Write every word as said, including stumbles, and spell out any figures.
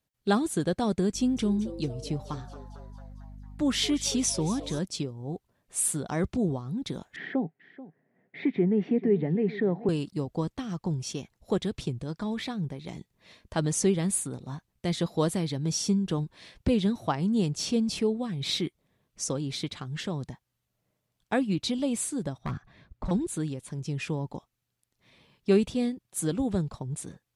老子的《道德经》中有一句话：不失其所者久，死而不亡者寿，是指那些对人类社会有过大贡献或者品德高尚的人，他们虽然死了，但是活在人们心中，被人怀念千秋万世，所以是长寿的。而与之类似的话，孔子也曾经说过。有一天，子路问孔子：